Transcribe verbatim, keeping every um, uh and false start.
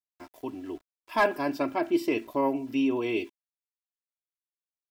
คนลุกผ่านการสัมภาษณ์พิเศษของ วี โอ เอ